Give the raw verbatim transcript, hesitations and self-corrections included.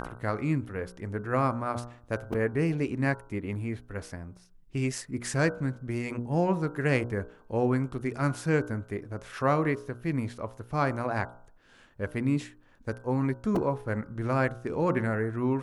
interest in the dramas that were daily enacted in his presence, his excitement being all the greater owing to the uncertainty that shrouded the finish of the final act, a finish that only too often belied the ordinary rules